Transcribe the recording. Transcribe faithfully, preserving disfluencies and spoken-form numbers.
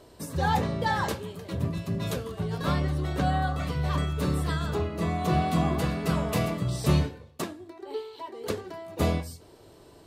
Start dying, so you might as well have some more. She don't have it.